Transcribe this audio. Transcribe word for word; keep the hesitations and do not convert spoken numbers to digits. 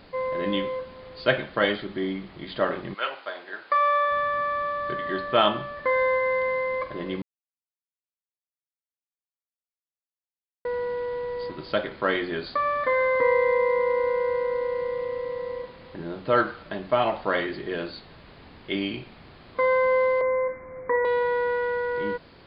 And then you, second phrase would be you start on your middle finger, go to your thumb, and then you. So the second phrase is, and then the third and final phrase is E.